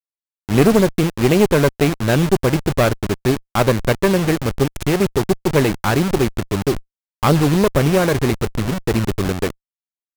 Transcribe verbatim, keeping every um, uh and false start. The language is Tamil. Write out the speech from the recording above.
நிறுவனத்தின் இணையதளத்தை நன்கு படித்து பார்த்துவிட்டு அதன் கட்டணங்கள் மற்றும் சேவை தொகுப்புகளை அறிந்து வைத்துக் கொண்டு அங்கு உள்ள பணியாளர்களை பற்றியும் தெரிந்து கொள்ளுங்கள்.